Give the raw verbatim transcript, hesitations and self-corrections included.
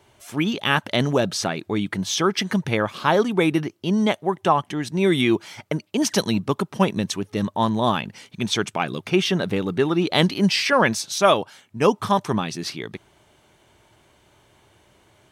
free app and website where you can search and compare highly rated in-network doctors near you and instantly book appointments with them online. You can search by location, availability, and insurance, so no compromises here.